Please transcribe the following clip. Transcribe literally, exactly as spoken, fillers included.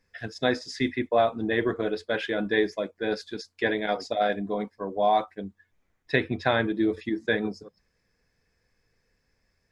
And it's nice to see people out in the neighborhood, especially on days like this, just getting outside and going for a walk and taking time to do a few things.